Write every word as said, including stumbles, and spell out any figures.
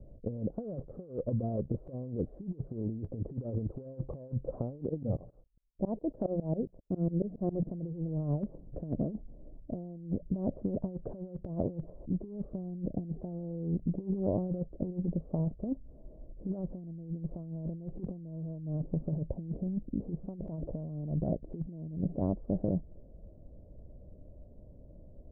and I asked her about the song that she just released in two thousand twelve called Time Enough. That's a co-write, um, this time with somebody who's alive currently, and that's what I co-wrote that with dear friend and fellow visual artist Elizabeth Foster. She's also an amazing songwriter. Most people know her in Nashville for her paintings. She's from South Carolina, but she's known in the South for her